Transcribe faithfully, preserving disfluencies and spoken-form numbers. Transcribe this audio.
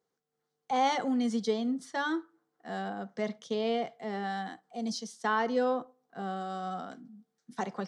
È un'esigenza, uhm, perché, uhm, è necessario, uhm, fare qualche